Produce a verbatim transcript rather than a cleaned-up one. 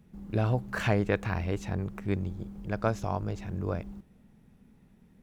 แล้วใครจะถ่ายให้ฉันคืนนี้แล้วก็ซ้อมให้ฉันด้วย